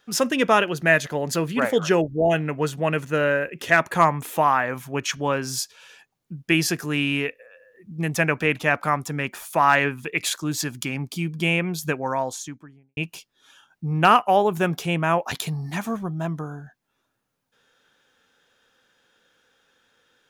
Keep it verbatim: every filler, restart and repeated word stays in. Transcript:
something about it was magical. And so Viewtiful right, right. Joe one was one of the Capcom five, which was basically Nintendo paid Capcom to make five exclusive GameCube games that were all super unique. Not all of them came out. I can never remember.